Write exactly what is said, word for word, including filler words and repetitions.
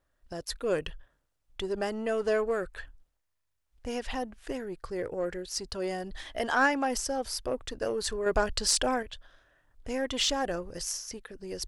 That's good. Do the men know their work? They have had very clear orders, citoyenne, and I myself spoke to those who were about to start. They are to shadow, as secretly as